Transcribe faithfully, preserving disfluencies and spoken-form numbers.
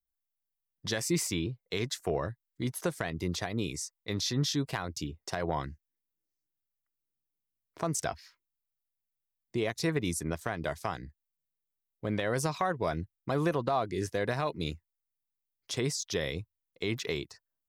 Jessie C., age four, reads The Friend in Chinese in Hsinchu County, Taiwan. Fun stuff. The activities in The Friend are fun. When there is a hard one, my little dog is there to help me. Chase J., age eight,